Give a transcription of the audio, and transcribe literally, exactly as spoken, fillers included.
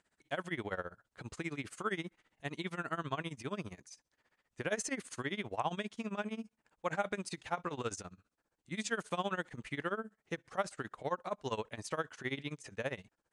everywhere, completely free, and even earn money doing it. Did I say free while making money? What happened to capitalism? Use your phone or computer, hit press record, upload, and start creating today.